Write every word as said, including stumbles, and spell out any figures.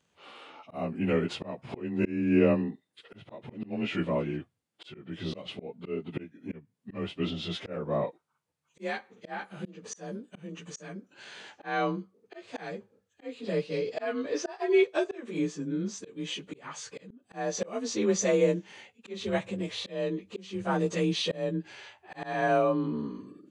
Um, you know, it's about putting the um, it's about putting the monetary value to it, because that's what the the big you know most businesses care about. Yeah, yeah, a hundred percent, a hundred percent. Um, okay. Okie dokie. Um, is there any other reasons that we should be asking? Uh, so obviously we're saying it gives you recognition, it gives you validation. Um,